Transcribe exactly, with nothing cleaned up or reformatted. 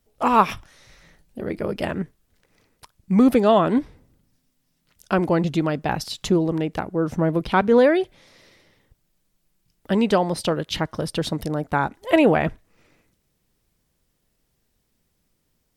Ah, there we go again. Moving on, I'm going to do my best to eliminate that word from my vocabulary. I need to almost start a checklist or something like that. Anyway,